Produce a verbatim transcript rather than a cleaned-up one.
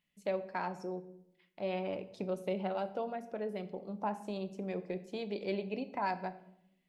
se é o caso é, que você relatou, mas, por exemplo, um paciente meu que eu tive, ele gritava.